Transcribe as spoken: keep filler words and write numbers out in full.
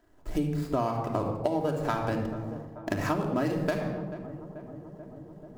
take stock of all that's happened and how it might affect